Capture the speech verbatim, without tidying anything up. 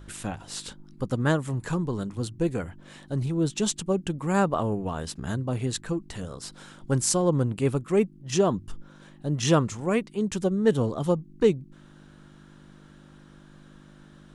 fast, but the man from Cumberland was bigger, and he was just about to grab our wise man by his coat-tails when Solomon gave a great jump and jumped right into the middle of a big